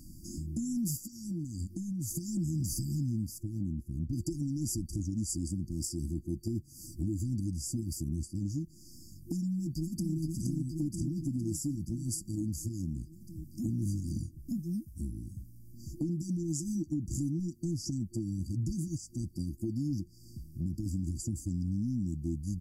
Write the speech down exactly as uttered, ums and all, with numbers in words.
Une femme, une femme, une femme, une femme, une femme. Pour terminer cette très jolie saison passée à vos côtés, le vendredi soir sur Nostalgie, il ne pourrait en être autrement que de laisser la place à une femme. Une vraie. Ah bon? Une demoiselle au prénom enchanteur, dévastateur, que dis-je, n'est pas une version féminine de Guy